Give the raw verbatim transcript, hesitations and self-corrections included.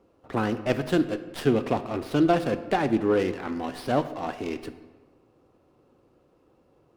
playing Everton at two o'clock on Sunday. So David Reed and myself are here to